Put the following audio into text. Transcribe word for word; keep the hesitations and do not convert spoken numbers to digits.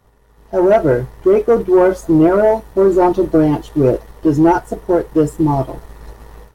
However, Draco Dwarf's narrow horizontal branch width does not support this model.